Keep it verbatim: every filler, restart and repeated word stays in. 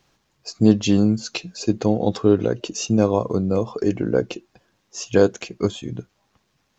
Snejinsk s'étend entre le lac Sinara au nord et le lac Silatch au sud.